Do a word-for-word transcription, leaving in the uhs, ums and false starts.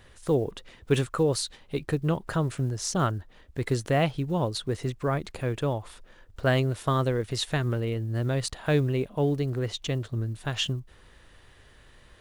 thought, but of course it could not come from the son, because there he was with his bright coat off, playing the father of his family in the most homely old English gentleman fashion.